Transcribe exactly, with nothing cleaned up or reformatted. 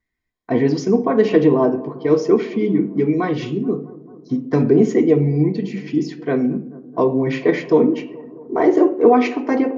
Às vezes você não pode deixar de lado, porque é o seu filho, e eu imagino que também seria muito difícil para mim algumas questões, mas eu eu acho que eu estaria